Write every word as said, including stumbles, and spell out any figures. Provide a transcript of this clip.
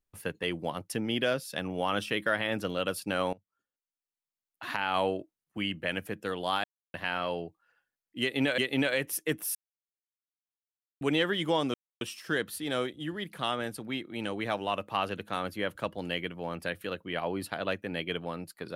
that they want to meet us and want to shake our hands and let us know how we benefit their lives, how you know you know it's it's whenever you go on those trips, you know, you read comments. We you know we have a lot of positive comments. You have a couple negative ones. I feel like we always highlight the negative ones because